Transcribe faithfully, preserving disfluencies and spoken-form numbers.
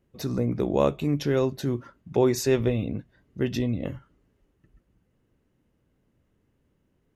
to link the walking trail to Boissevain, Virginia.